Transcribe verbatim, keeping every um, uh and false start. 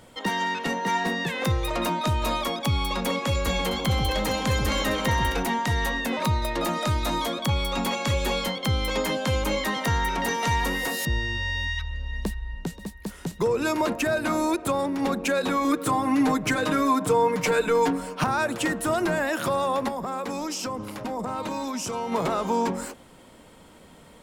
گلم و کلوتم و کلوتم و کلوتم کلو هر کی تو نخوام و هبوشم و هبوشم هبو